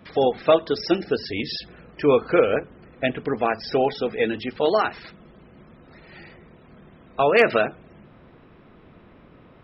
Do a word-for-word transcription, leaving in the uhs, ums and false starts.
for photosynthesis to occur and to provide source of energy for life. However,